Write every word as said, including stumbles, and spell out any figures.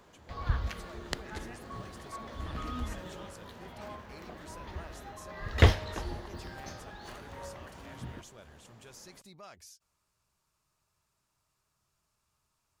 sixty bucks.